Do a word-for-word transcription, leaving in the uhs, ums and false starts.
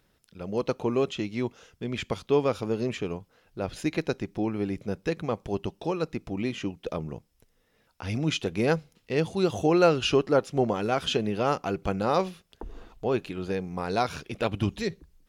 למרות הקולות שהגיעו ממשפחתו והחברים שלו, להפסיק את הטיפול ולהתנתק מהפרוטוקול הטיפולי שהותאם לו. האם הוא השתגע? איך הוא יכול להרשות לעצמו מהלך שנראה על פניו? בואי, כאילו זה מהלך התאבדותי.